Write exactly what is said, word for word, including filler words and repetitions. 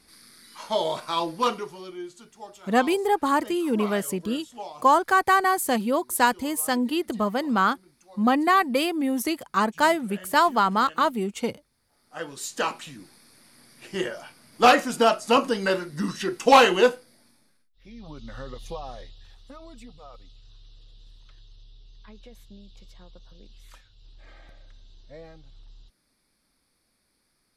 Rabindra Bharati university, કોલકાતાના સહયોગ સાથે સંગીત ભવનમાં મન્ના ડે મ્યુઝિક આર્કાઇવ વિકસાવવામાં આવ્યું છે. I will stop you here. Life is not something that you should toy with. He wouldn't hurt a fly. Now would you, Bobby? I just need to tell the police. And